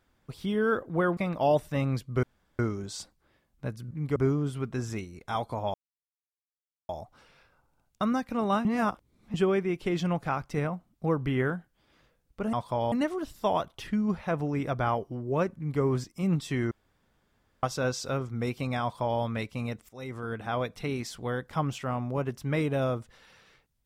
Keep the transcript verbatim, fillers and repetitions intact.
Here, we're working all things booze. That's booze with the Z, alcohol. I'm not going to lie, yeah, enjoy the occasional cocktail or beer, but alcohol. I never thought too heavily about what goes into the process of making alcohol, making it flavored, how it tastes, where it comes from, what it's made of.